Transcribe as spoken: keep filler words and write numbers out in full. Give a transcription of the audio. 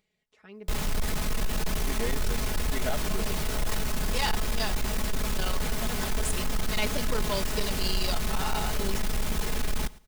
trying to be. Yeah, yeah. So, we'll see. And I think we're both going to be uh, at least